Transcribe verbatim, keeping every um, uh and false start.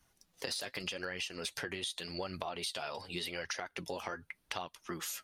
The second generation was produced in one body style, using a retractable hardtop roof.